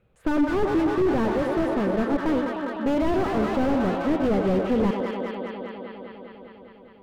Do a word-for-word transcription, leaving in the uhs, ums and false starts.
ସମ୍ଭାବ୍ୟଙ୍କୁ ରାଜସ୍ୱ ସଂଗ୍ରହ ପାଇଁ ବେରାର ଅଞ୍ଚଳ ମଧ୍ୟ ଦିଆଯାଇଥିଲା।